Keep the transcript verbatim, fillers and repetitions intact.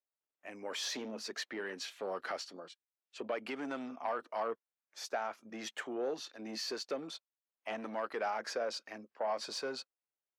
and more seamless experience for our customers. So by giving them, our, our staff, these tools and these systems and the market access and processes,